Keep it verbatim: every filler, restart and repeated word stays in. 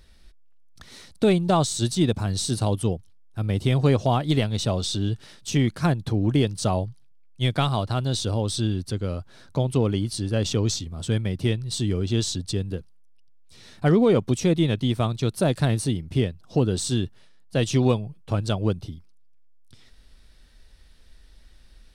对应到实际的盘势操作，他每天会花一两个小时去看图练招，因为刚好他那时候是这个工作离职在休息嘛，所以每天是有一些时间的。啊，如果有不确定的地方，就再看一次影片，或者是再去问团长问题。